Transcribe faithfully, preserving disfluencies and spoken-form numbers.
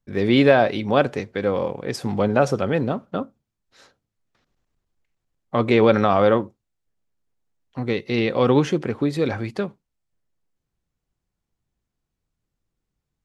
de vida y muerte, pero es un buen lazo también, ¿no? ¿No? Ok, bueno, no, a ver, o- ok, eh, Orgullo y Prejuicio, ¿las has visto?